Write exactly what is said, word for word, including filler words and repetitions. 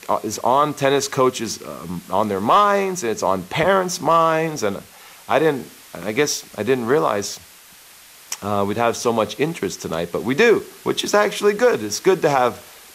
is on tennis coaches, um, on their minds, and it's on parents' minds, and I didn't, I guess I didn't realize uh, we'd have so much interest tonight, but we do, which is actually good. It's good to have